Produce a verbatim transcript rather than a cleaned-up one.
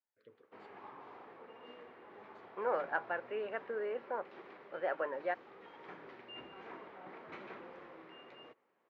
No, aparte deja tú de eso. O sea, bueno, ya